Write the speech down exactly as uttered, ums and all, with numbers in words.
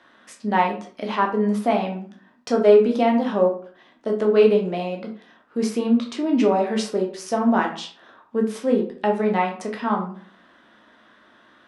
Next night it happened the same, till they began to hope that the waiting-maid, who seemed to enjoy her sleep so much, would sleep every night to come.